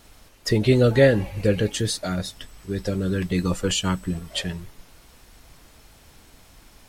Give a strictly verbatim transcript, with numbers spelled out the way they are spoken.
“Thinking again?” the Duchess asked, with another dig of her sharp little chin.